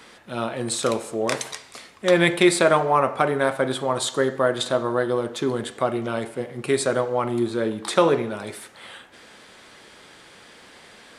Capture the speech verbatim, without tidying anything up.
uh, and so forth. And in case I don't want a putty knife, I just want a scraper, I just have a regular two inch putty knife in case I don't want to use a utility knife.